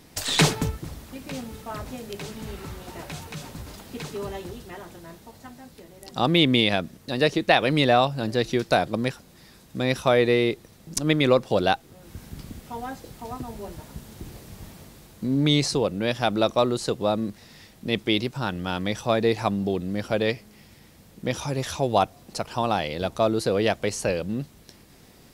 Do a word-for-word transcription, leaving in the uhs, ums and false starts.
อ๋อมีมีครับหลังจากคิ้วแตกไม่มีแล้วหลังจากคิ้วแตกก็ไม่ไม่ค่อยได้ไม่มีลดผลละเพราะว่าเพราะว่ากังวลมีส่วนด้วยครับแล้วก็รู้สึกว่าในปีที่ผ่านมาไม่ค่อยได้ทำบุญไม่ค่อยได้ไม่ค่อยได้เข้าวัดสักเท่าไหร่แล้วก็รู้สึกว่าอยากไปเสริม